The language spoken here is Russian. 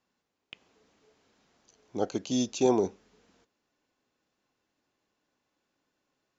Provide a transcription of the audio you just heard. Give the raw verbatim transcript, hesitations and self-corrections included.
на какие темы